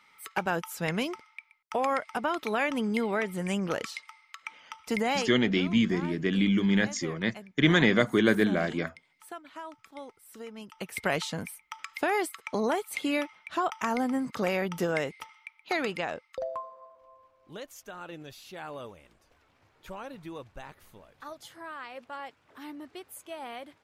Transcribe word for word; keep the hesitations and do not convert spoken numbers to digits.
about swimming or about learning new words in English. La questione dei viveri e dell'illuminazione rimaneva quella dell'aria. Some helpful swimming expressions. First, let's hear how Alan and Claire do it. Here we go. Let's start in the shallow end. Try to do a back float. I'll try, but I'm a bit scared.